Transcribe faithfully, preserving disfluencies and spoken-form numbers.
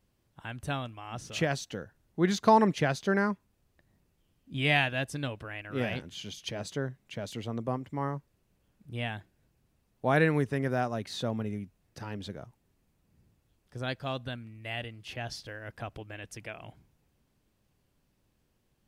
I'm telling Masa. Chester. We just calling him Chester now? Yeah, that's a no-brainer, yeah, right? Yeah, it's just Chester. Chester's on the bump tomorrow? Yeah. Why didn't we think of that like so many times ago? Because I called them Ned and Chester a couple minutes ago.